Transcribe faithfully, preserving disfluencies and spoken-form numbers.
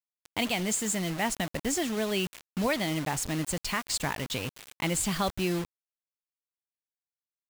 And again, this is an investment, but this is really more than an investment. It's a tax strategy, and it's to help you